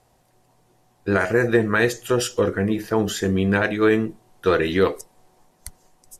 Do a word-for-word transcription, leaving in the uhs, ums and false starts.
La Red de Maestros organiza un seminario en Torelló.